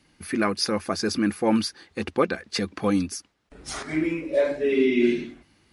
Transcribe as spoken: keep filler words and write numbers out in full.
fill out self-assessment forms at border checkpoints. Screening at the